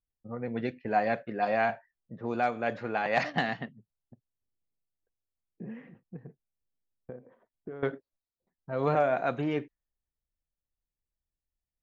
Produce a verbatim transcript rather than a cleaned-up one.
उन्होंने मुझे खिलाया पिलाया, झूला उला झुलाया। तो वह अभी एक